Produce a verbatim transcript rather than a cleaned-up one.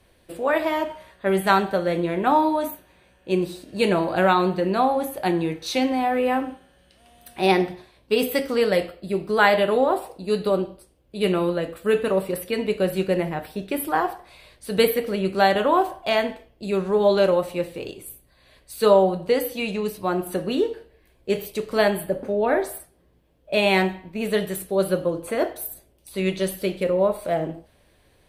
Forehead, horizontal in your nose, in, you know, around the nose, on your chin area. And basically, like, you glide it off. You don't, you know, like, rip it off your skin because you're gonna have hickeys left. So basically, you glide it off and you roll it off your face. So this you use once a week. It's to cleanse the pores. And these are disposable tips. So you just take it off and